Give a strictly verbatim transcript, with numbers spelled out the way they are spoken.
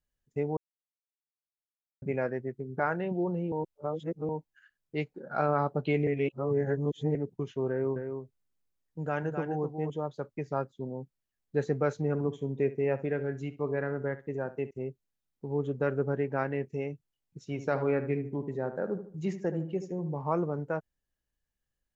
थे वो दिला देते थे गाने, वो नहीं हो रहा है तो एक आ, आप अकेले ले जाओ या दूसरे में खुश हो रहे हो। गाने तो वो होते हैं जो आप सबके साथ सुनो, जैसे बस में हम लोग सुनते थे या फिर अगर जीप वगैरह में बैठ के जाते थे तो वो जो दर्द भरे गाने थे, शीशा हो या दिल टूट जाता है, तो जिस तरीके से वो माहौल बनता